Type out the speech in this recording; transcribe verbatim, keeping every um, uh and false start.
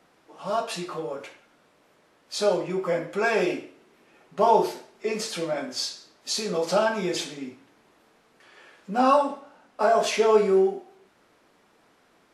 harpsichord. So you can play both instruments simultaneously. Now I'll show you